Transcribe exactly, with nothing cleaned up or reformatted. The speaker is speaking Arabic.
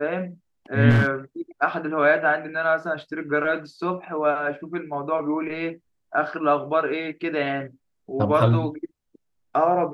فاهم. امم. آه، احد الهوايات عندي ان انا مثلا اشتري الجرايد الصبح واشوف الموضوع بيقول ايه، اخر الاخبار ايه كده يعني. طب وبرضه هل اقرب